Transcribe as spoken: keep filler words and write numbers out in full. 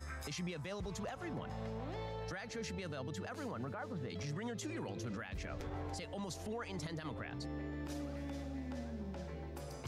They should be available to everyone. Drag shows should be available to everyone, regardless of age. You should bring your two-year-old to a drag show. Say almost four in ten Democrats.